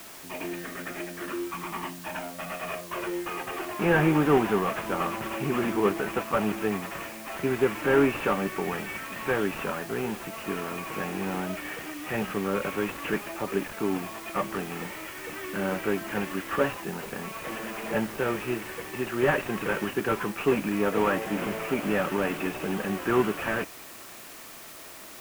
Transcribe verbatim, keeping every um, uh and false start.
You know, he was always a rock star. He really was. That's a funny thing. He was a very shy boy, very shy, very insecure, I would say, you know, and came from a, a very strict public school upbringing, uh, very kind of repressed in a sense. And so his his reaction to that was to go completely the other way, to be completely outrageous and, and build a character.